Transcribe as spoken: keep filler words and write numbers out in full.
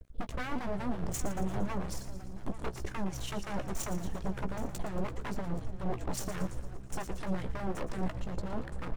He tried in vain to summon her voice. Its trace shut out the sun, and he could not tell which was north and which was south, so that he might know what direction to look for.